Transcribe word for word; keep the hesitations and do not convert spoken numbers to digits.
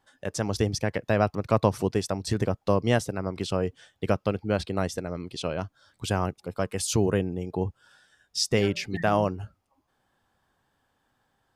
Että semmoista ihmistä ei välttämättä katso futista, mutta silti katsoo miesten M M-kisoja, niin katsoo nyt myöskin naisten M M-kisoja, kun se on kaikkein suurin niin kuin, stage, mitä on.